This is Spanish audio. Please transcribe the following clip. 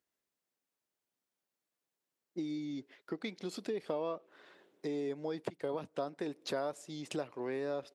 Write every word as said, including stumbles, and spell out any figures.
Y creo que incluso te dejaba eh, modificar bastante el chasis, las ruedas,